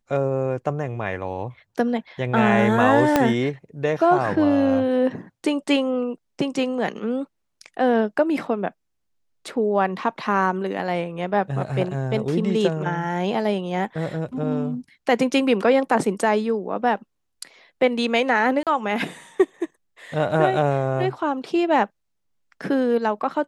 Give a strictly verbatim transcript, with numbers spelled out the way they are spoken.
เออ ตำแหน่งใหม่เหรอ? ตำแหน่ง ยังอไง า เมาท์ซิ ได้กข็่าวมา คือจริง ๆ จริง ๆ เหมือน เอ่อ ก็มีคนแบบชวนทาบทาม หรืออะไรอย่างเงี้ย แบบเออ มาเป็น เป็ๆ ๆ อุนท๊ย ีม ดีจัง lead ไหม อะไรอย่างเงี้ย เออือ ม ๆ ๆ แต่จริง ๆ บิ่มก็ยังตัดสินใจอยู่ว่าแบบ เป็นดีไหมนะ นึกออกไหม? เออ ด้วย ด้วยๆ ๆ ความที่แบบ คือเราก็เข้า